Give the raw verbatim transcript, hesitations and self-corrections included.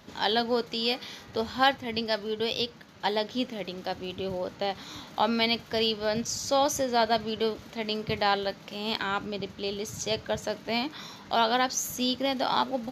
अलग होती है, तो हर थ्रेडिंग का वीडियो एक अलग ही थ्रेडिंग का वीडियो होता है। और मैंने करीबन सौ से ज़्यादा वीडियो थ्रेडिंग के डाल रखे हैं, आप मेरे प्लेलिस्ट चेक कर सकते हैं। और अगर आप सीख रहे हैं तो आपको